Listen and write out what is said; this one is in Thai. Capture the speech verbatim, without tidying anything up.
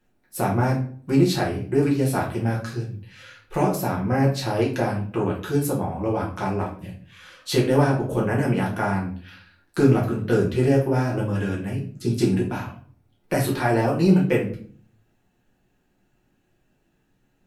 สามารถวินิจฉัยด้วยวิทยาศาสตร์ได้มากขึ้นเพราะสามารถใช้การตรวจคลื่นสมองระหว่างการหลับเนี่ยเช็คได้ว่าบุคคลนั้นมีอาการกึ่งหลับกึ่งตื่นที่เรียกว่าละเมอเดินนั้นจริงๆหรือเปล่าแต่สุดท้ายแล้วนี่มันเป็น